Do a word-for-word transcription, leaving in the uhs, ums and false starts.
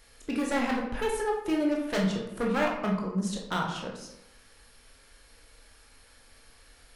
because I have a personal feeling of friendship for your uncle, Mister Ashurst.